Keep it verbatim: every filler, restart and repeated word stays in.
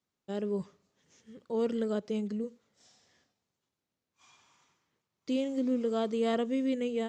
यार वो और लगाते हैं ग्लू। तीन ग्लू लगा दिया यार, अभी भी नहीं यार।